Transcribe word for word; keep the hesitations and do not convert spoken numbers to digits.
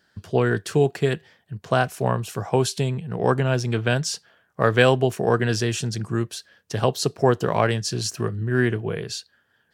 Employer Toolkit and platforms for hosting and organizing events are available for organizations and groups to help support their audiences through a myriad of ways.